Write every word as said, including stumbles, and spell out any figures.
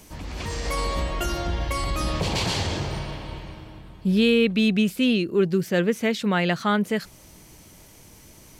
ये BBC Urdu service है। शुमाइला खान से